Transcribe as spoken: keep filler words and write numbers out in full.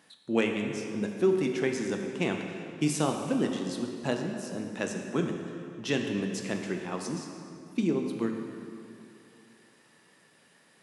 Huygens, in the filthy traces of a camp, he saw villages with peasants and peasant women, gentlemen's country houses, fields where